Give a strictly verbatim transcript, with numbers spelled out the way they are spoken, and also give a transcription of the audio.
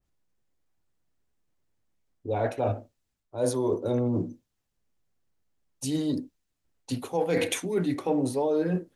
Ja, klar. Also ähm, die, die Korrektur, die kommen soll,